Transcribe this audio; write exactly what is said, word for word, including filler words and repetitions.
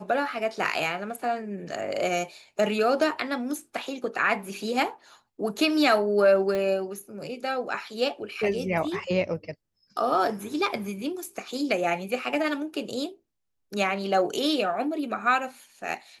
متقبلة وحاجات لا. يعني انا مثلا آه، الرياضة انا مستحيل كنت اعدي فيها، وكيمياء و- و- واسمه ايه ده واحياء والحاجات فيزياء دي. واحياء وكده. اه دي لا، دي دي مستحيلة. يعني دي حاجات انا ممكن ايه، يعني لو ايه عمري ما هعرف